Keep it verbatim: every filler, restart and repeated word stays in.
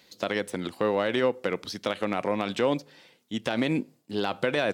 targets en el juego aéreo, pero pues sí trajeron a Ronald Jones. Y también la pérdida de